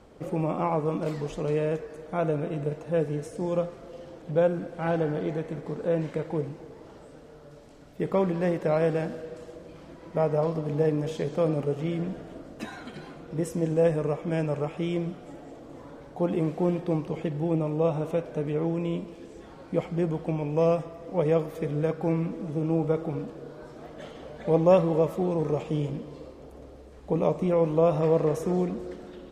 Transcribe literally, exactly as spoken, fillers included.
ما أعظم البشريات على مائدة هذه السورة، بل على مائدة القرآن ككل. في قول الله تعالى بعد أعوذ بالله من الشيطان الرجيم: بسم الله الرحمن الرحيم، قل إن كنتم تحبون الله فاتبعوني يحببكم الله ويغفر لكم ذنوبكم والله غفور رحيم. قل أطيعوا الله والرسول